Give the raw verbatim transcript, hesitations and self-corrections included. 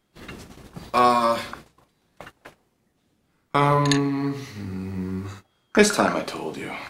Uh... Um... Hmm. It's time I told you.